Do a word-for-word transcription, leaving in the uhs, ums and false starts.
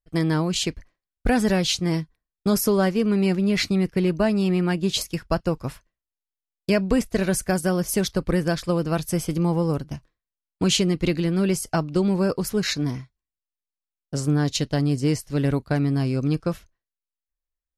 на ощупь, прозрачное, но с уловимыми внешними колебаниями магических потоков. Я быстро рассказала все, что произошло во дворце Седьмого Лорда. Мужчины переглянулись, обдумывая услышанное. «Значит, они действовали руками наемников